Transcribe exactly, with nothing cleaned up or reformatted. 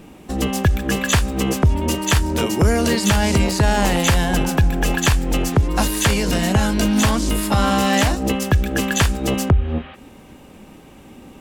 The world is my desire. I feel that I'm on fire.